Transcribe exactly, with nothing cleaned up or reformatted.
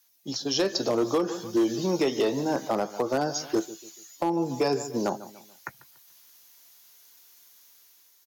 Il se jette dans le golfe de Lingayen dans la province de Pangasinan.